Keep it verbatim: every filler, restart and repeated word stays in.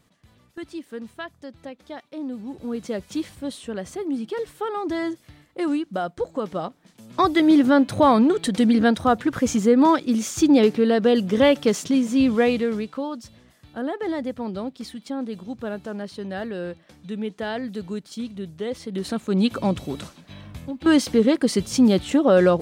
Petit fun fact, Taka et Nobu ont été actifs sur la scène musicale finlandaise. Et oui, bah pourquoi pas. En deux mille vingt-trois, en août deux mille vingt-trois plus précisément, ils signent avec le label grec Sleazy Rider Records, un label indépendant qui soutient des groupes à l'international euh, de métal, de gothique, de death et de symphonique entre autres. On peut espérer que cette signature euh, leur